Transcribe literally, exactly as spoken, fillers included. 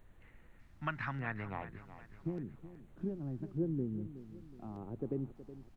มันทำงานยังไงเช่นเครื่องอะไรสักเครื่องหนึ่งอาจจะเป็น